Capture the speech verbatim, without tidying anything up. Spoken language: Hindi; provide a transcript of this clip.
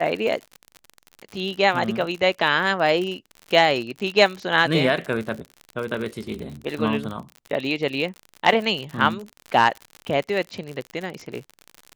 डायरी। ठीक है, हमारी हम्म कविता कहाँ भाई, क्या है? ठीक है हम सुनाते नहीं हैं। यार, कविता भी कविता भी अच्छी चीज है। बिल्कुल सुनाओ बिल्कुल। सुनाओ। चलिए चलिए। अरे नहीं, हम्म हम गा कहते हुए अच्छे नहीं लगते ना, इसलिए।